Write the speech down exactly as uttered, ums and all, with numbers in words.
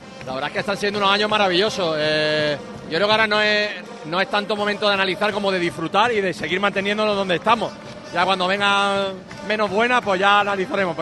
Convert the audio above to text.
La verdad es que están siendo unos años maravillosos. Eh, yo creo que ahora no es, no es tanto momento de analizar como de disfrutar y de seguir manteniéndonos donde estamos. Ya cuando vengan menos buenas, pues ya analizaremos.